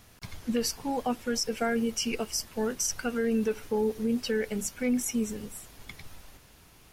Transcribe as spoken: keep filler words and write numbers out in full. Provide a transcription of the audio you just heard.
The school offers a variety of sports covering the fall, winter and spring seasons.